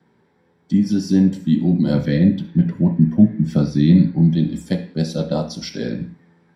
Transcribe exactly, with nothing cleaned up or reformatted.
Diese sind, wie oben erwähnt, mit roten Punkten versehen, um den Effekt besser darzustellen.